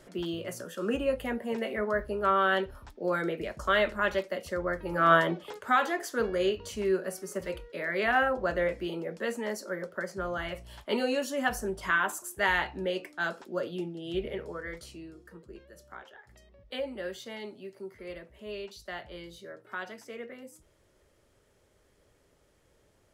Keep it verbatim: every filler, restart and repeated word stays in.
be a social media campaign that you're working on, or maybe a client project that you're working on. Projects relate to a specific area, whether it be in your business or your personal life, and you'll usually have some tasks that make up what you need in order to complete this project. In Notion, you can create a page that is your projects database.